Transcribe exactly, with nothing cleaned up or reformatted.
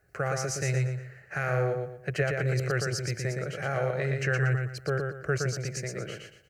processing how a Japanese person speaks English, how a German person speaks English.